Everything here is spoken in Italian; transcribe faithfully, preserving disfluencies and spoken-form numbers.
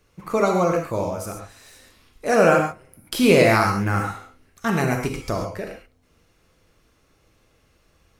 ancora qualcosa. E allora, chi è Anna? Anna è una TikToker